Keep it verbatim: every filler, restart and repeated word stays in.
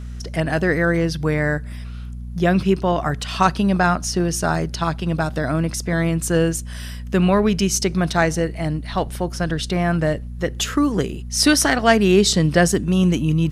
and other areas where young people are talking about suicide, talking about their own experiences, the more we destigmatize it and help folks understand that that truly suicidal ideation doesn't mean that you need